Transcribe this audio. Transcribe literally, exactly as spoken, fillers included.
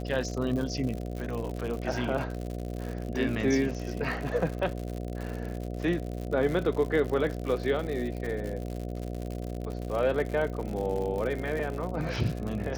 que a esto viene el cine, pero, pero que siga. Demencia, sí, sí. Sí, a mí me tocó que fue la explosión y dije, pues todavía le queda como hora y media, ¿no? Menos.